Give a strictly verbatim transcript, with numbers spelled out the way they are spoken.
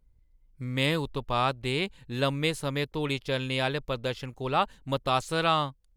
में उत्पाद दे लम्मे समें धोड़ी चलने आह्‌ले प्रदर्शन कोला मतासर आं।